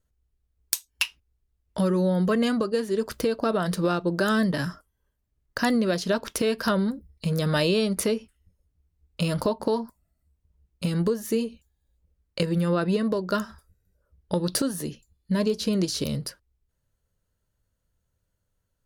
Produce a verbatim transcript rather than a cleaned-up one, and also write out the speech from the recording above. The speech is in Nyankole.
Oruhombo n'emboga ezirikuteekwa abantu ba Buganda kandi nibakira kuteekamu enyama y'ente, enkoko, embuzi, ebinyoobwa by'emboga, obutuzi nari ekindi kintu.